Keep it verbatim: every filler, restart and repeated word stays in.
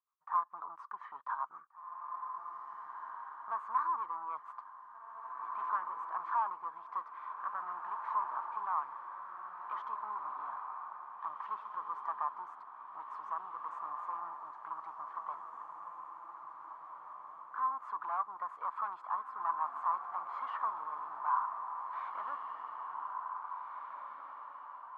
Taten uns geführt haben. Was machen wir denn jetzt? Die Frage ist an Farley gerichtet, aber mein Blick fällt auf Killoy. Er steht neben ihr. Ein pflichtbewusster Gardist mit zusammengebissenen Zähnen und blutigen Verbänden. Kaum zu glauben, dass er vor nicht allzu langer Zeit ein Fischerlehrling war. Er wird